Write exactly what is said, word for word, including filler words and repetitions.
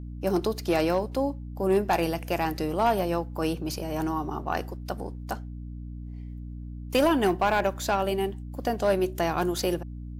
johon tutkija joutuu, kun ympärille kerääntyy laaja joukko ihmisiä janoamaan vaikuttavuutta. Tilanne on paradoksaalinen, kuten toimittaja Anu Silver